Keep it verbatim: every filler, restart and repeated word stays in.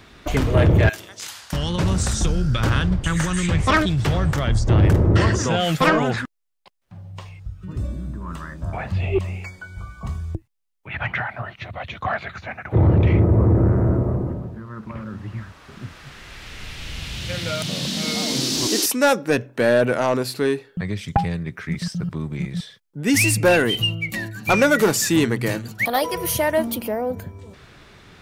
All of us so bad, and one of my fucking hard drives died. What sounds terrible. What are you doing right now? I see. We've been trying to reach about your car's extended warranty. It's not that bad, honestly. I guess you can decrease the boobies. This is Barry. I'm never gonna see him again. Can I give a shout out to Gerald?